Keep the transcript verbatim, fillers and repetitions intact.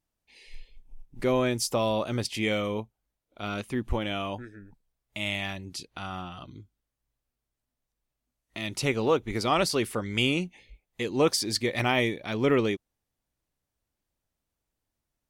go install M S G O uh, three point oh mm-hmm. and um and take a look, because honestly, for me, it looks as good. And I, I literally